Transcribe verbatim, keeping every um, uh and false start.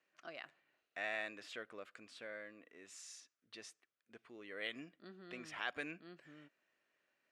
Oh, yeah. And the circle of concern is just the pool you're in. Mm-hmm. Things happen. Mm-hmm.